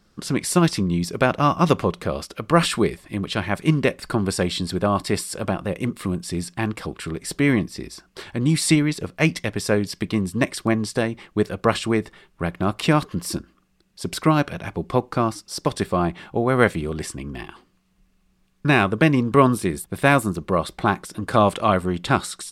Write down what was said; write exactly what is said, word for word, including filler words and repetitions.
Some exciting news about our other podcast, A Brush With, in which I have in-depth conversations with artists about their influences and cultural experiences. A new series of eight episodes begins next Wednesday with A Brush With Ragnar Kjartansson. Subscribe at Apple Podcasts, Spotify, or wherever you're listening now. Now, the Benin bronzes, the thousands of brass plaques and carved ivory tusks